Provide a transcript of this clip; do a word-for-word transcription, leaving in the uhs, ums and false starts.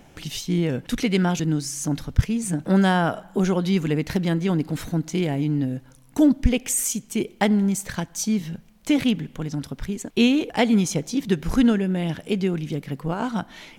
simplifier toutes les démarches de nos entreprises. On a aujourd'hui, vous l'avez très bien dit, on est confronté à une complexité administrative terrible pour les entreprises. Et à l'initiative de Bruno Le Maire et de Olivia Grégoire,